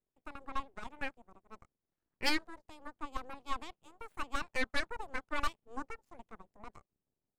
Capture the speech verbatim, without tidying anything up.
தளங்களை வைரலாகி வருகிறது. ஆம்பூர் திமுக எம்எல்ஏவை இந்த செயல் அப்பகுதி மக்களை முகம் சுளிக்க வைத்துள்ளது.